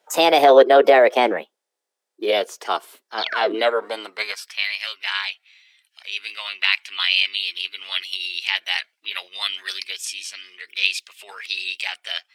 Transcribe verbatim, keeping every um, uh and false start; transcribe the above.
Tannehill with no Derrick Henry. Yeah, it's tough. I, I've never been the biggest Tannehill guy, uh, even going back to Miami, and even when he had that, you know, one really good season under Gase before he got the